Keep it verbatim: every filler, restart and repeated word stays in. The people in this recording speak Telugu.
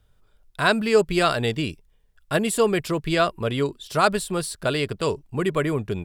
అంబ్లియోపియా అనేది అనిసోమెట్రోపియా మరియు స్ట్రాబిస్మస్ కలయికతో ముడిపడి ఉంటుంది.